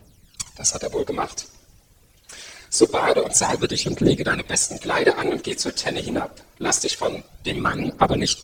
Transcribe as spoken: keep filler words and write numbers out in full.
Das hat er wohl gemacht. So bade und salbe dich und lege deine besten Kleider an und geh zur Tenne hinab. Lass dich von dem Mann aber nicht